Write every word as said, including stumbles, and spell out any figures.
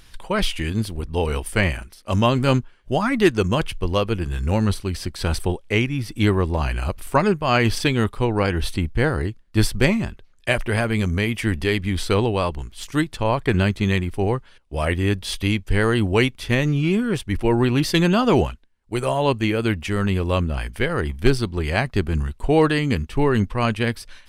questions with loyal fans. Among them, why did the much-beloved and enormously successful eighties-era lineup, fronted by singer-co-writer Steve Perry, disband? After having a major debut solo album, Street Talk, in nineteen eighty-four, why did Steve Perry wait ten years before releasing another one? With all of the other Journey alumni very visibly active in recording and touring projects,